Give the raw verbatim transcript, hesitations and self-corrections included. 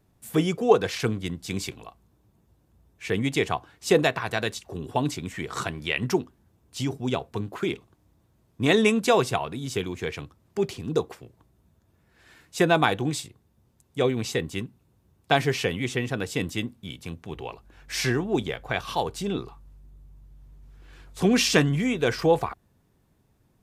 飞过的声音惊醒了。沈玉介绍，现在大家的恐慌情绪很严重，几乎要崩溃了。年龄较小的一些留学生不停地哭。现在买东西要用现金，但是沈玉身上的现金已经不多了，食物也快耗尽了。从沈玉的说法，